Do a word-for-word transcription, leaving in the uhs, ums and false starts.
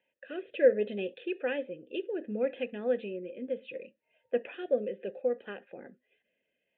Costs to originate keep rising even with more technology in the industry. The problem is the core platform.